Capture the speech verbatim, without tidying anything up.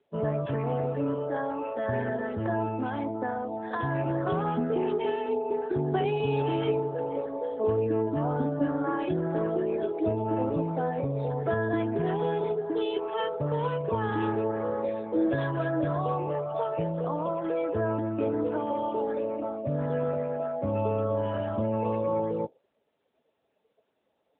Like really so that I told myself I'm holding waiting for you on the light, for your beautiful sight. But I couldn't see past the ground. Never know my heart, only broken heart.